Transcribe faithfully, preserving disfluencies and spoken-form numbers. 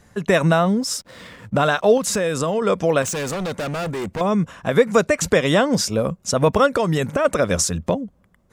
alternance dans la haute saison, là, pour la saison notamment des pommes. Avec votre expérience, là, ça va prendre combien de temps à traverser le pont?